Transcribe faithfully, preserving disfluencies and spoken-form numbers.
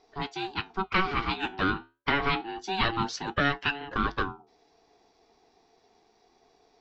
佢知人仆街係喺邊度，但係唔知有冇小巴經嗰度。